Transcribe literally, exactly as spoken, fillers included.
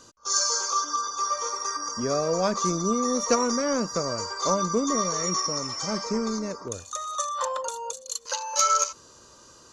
You're watching Neil Star Marathon on Boomerang from Cartoon Network.